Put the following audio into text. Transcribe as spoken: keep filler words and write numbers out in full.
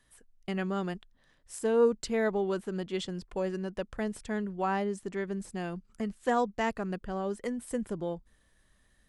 in a moment. So terrible was the magician's poison that the prince turned white as the driven snow, and fell back on the pillows insensible.